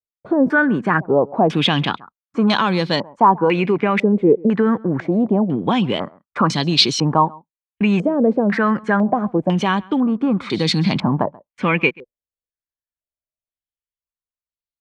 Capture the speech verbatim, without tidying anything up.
碳酸锂价格快速上涨，今年二月份价格一度飙升至一吨五十一点五万元，创下历史新高。锂价的上升将大幅增加动力电池的生产成本，从而给